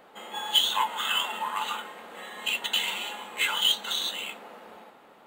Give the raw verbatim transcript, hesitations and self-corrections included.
Somehow or other, it came just the same.